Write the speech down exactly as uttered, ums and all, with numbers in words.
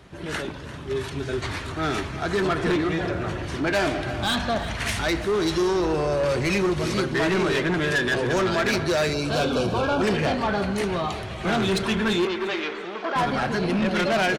ಅದೇನು ಮಾಡ್ತೀರಿ ಮೇಡಮ್? ಆಯಿತು, ಇದು ಹೇಳಿಗಳು ಬಂದು ಹೋಲ್ ಮಾಡಿ ಇದು ಇದಾಗ್ತದೆ. ಅದು ನಿಮ್ಮ